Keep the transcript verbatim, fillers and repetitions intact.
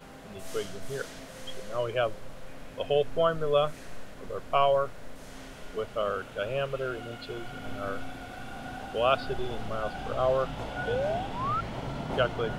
in the equation here. So now we have the whole formula with our power, with our diameter in inches, and our velocity in miles per hour. And calculate